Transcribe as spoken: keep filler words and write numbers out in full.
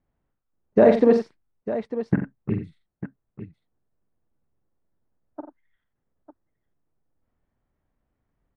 Ya işte mes ya işte mes